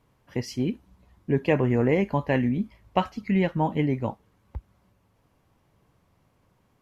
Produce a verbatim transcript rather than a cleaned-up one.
Apprécié, le cabriolet est quant à lui particulièrement élégant.